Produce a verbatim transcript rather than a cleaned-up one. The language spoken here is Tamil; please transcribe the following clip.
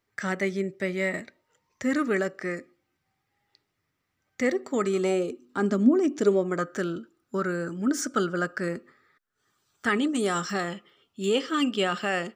கதையின் பெயர் தெருவிளக்கு. தெருக்கோடியிலே அந்த மூளை திரும்பும் இடத்தில் ஒரு முனிசிபல் விளக்கு தனிமையாக ஏகாங்கியாக